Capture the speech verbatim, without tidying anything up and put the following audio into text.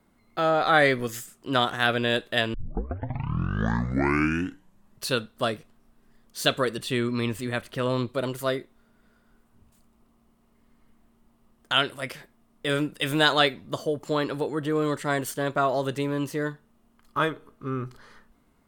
Uh, I was not having it, and Wait. to, like, separate the two means that you have to kill him, but I'm just like, I don't, like, isn't, isn't that, like, the whole point of what we're doing? We're trying to stamp out all the demons here? I, mm,